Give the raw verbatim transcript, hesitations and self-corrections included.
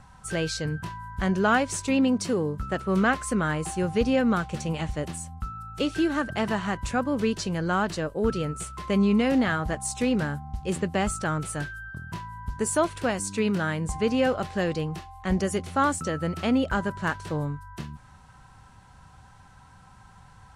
translation, and live streaming tool that will maximize your video marketing efforts. If you have ever had trouble reaching a larger audience, then you know now that Streamr is the best answer. The software streamlines video uploading and does it faster than any other platform.